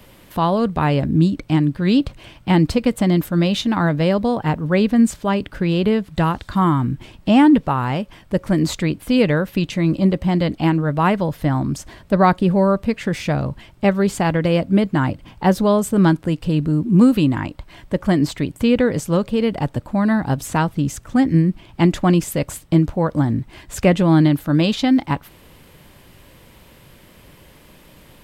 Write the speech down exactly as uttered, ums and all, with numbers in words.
followed by a meet and greet, and tickets and information are available at ravens flight creative dot com, and by the Clinton Street Theater, featuring independent and revival films, the Rocky Horror Picture Show, every Saturday at midnight, as well as the monthly K B U Movie Night. The Clinton Street Theater is located at the corner of Southeast Clinton and twenty-sixth in Portland. Schedule and information at